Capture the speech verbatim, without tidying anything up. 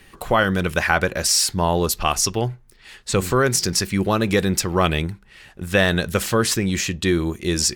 requirement of the habit as small as possible. So for instance, if you want to get into running, then the first thing you should do is